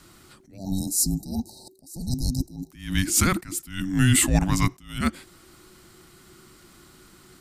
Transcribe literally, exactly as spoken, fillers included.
Valamilyen szinten a Szegedi Egyetem té vé szerkesztő műsorvezetője,